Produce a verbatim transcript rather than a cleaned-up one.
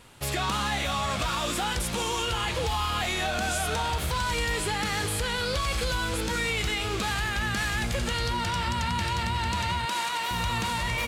Sky our vows and spool like wires. Small fires answer like lungs breathing back the light.